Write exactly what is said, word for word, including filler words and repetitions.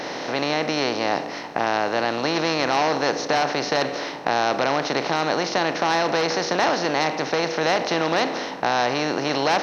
have any idea yet uh, that I'm leaving and all of that stuff. He said, uh, but I want you to come at least on a trial basis. And that was an act of faith for that gentleman. Uh, he, he left